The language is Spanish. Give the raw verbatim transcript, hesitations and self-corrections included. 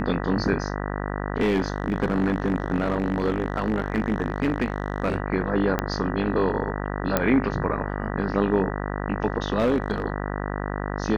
Entonces es literalmente entrenar a un modelo, a un agente inteligente para sí. que vaya resolviendo laberintos por ahora. Es algo un poco suave, pero sí